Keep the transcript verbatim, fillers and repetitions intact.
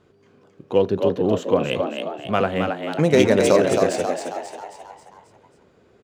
kun oltiin tultu uskoon, niin mä lähdin... Minkä ikäinen sä olit itse?